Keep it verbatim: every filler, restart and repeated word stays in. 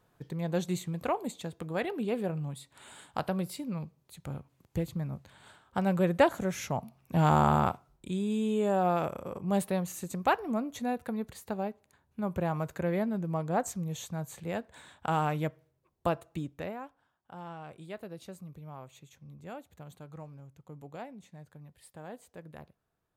Ты меня дождись у метро, мы сейчас поговорим, и я вернусь. А там идти, ну, типа, пять минут. Она говорит, да, хорошо. А, и мы остаемся с этим парнем, он начинает ко мне приставать. Ну, прям откровенно домогаться, мне шестнадцать лет, а, я подпитая. А, и я тогда, честно, не понимала вообще, что мне делать, потому что огромный вот такой бугай начинает ко мне приставать и так далее.